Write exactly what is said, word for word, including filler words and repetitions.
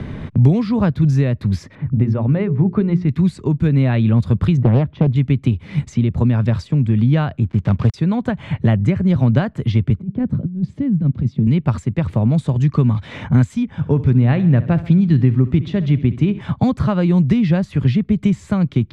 Bonjour à toutes et à tous. Désormais, vous connaissez tous OpenAI, l'entreprise derrière ChatGPT. Si les premières versions de l'I A étaient impressionnantes, la dernière en date, G P T quatre, ne cesse d'impressionner par ses performances hors du commun. Ainsi, OpenAI n'a pas fini de développer ChatGPT en travaillant déjà sur G P T cinq, qui